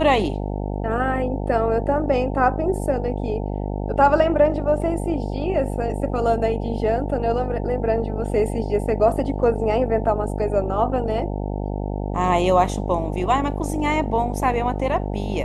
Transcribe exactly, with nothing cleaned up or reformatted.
por aí? Ah, então, eu também tava pensando aqui. Eu tava lembrando de você esses dias, você falando aí de janta, né? Eu lembra- lembrando de você esses dias. Você gosta de cozinhar, inventar umas coisas novas, né? Ah, eu acho bom, viu? Ah, mas cozinhar é bom, sabe? É uma terapia.